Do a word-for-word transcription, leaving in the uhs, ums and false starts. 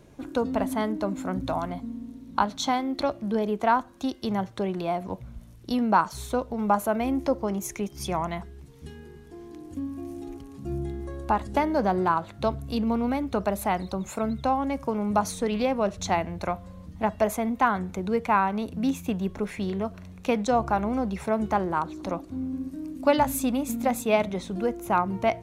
Tutto presenta un frontone. Al centro due ritratti in altorilievo. In basso un basamento con iscrizione. Partendo dall'alto, il monumento presenta un frontone con un bassorilievo al centro, rappresentante due cani visti di profilo che giocano uno di fronte all'altro. Quello a sinistra si erge su due zampe